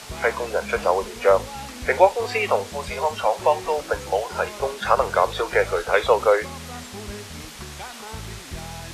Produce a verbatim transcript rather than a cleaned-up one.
批工人出走嘅現象。蘋果公司同富士康廠方都並冇提供產能減少嘅具體數據。